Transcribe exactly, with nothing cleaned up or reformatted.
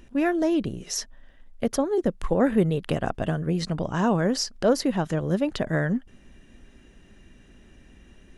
We are ladies. It's only the poor who need get up at unreasonable hours, those who have their living to earn.